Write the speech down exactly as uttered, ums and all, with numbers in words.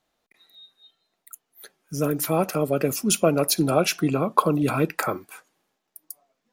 Sein Vater war der Fußball-Nationalspieler Conny Heidkamp.